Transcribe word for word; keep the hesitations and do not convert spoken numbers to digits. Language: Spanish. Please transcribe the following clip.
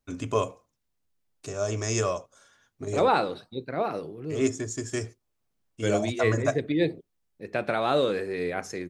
El tipo quedó ahí medio... medio... Trabado, se quedó trabado, boludo. Sí, sí, sí, sí. Y Pero vi, ese pibe está trabado desde hace